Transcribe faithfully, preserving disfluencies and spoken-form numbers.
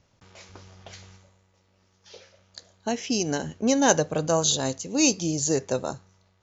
афина не надо продолжать выйди из этого